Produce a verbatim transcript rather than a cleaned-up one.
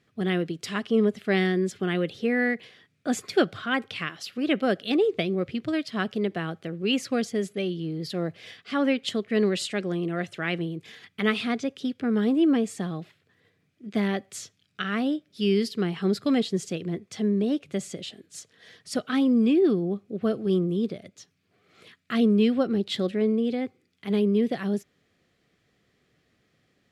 when I would be talking with friends, when I would hear, listen to a podcast, read a book, anything where people are talking about the resources they used or how their children were struggling or thriving. And I had to keep reminding myself that I used my homeschool mission statement to make decisions. So I knew what we needed. I knew what my children needed, and I knew that I was